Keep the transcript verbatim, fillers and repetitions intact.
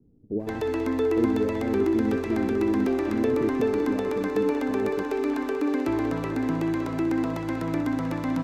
black overall between the three names, and also shot black and